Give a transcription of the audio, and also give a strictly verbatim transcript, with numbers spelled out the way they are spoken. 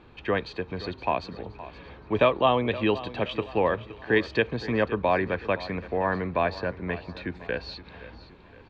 joint stiffness as possible. Without allowing the heels to touch the floor, create stiffness in the upper body by flexing the forearm and bicep and making two fists.